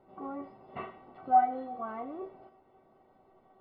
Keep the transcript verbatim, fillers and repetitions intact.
twenty-one